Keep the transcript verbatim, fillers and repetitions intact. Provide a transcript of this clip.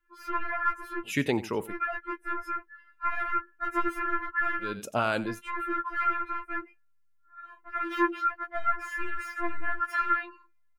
shooting trophy. And it's